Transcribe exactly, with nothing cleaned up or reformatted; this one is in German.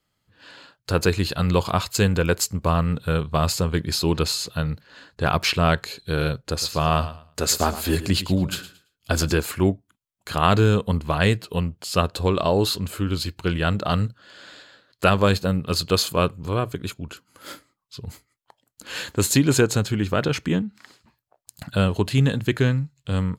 Tatsächlich an Loch achtzehn der letzten Bahn äh, war es dann wirklich so, dass ein der Abschlag, äh, das, das war das war wirklich, wirklich gut. gut. Also der flog gerade und weit und sah toll aus und fühlte sich brillant an. Da war ich dann, also das war war wirklich gut. So. Das Ziel ist jetzt natürlich weiterspielen, äh, Routine entwickeln, ähm,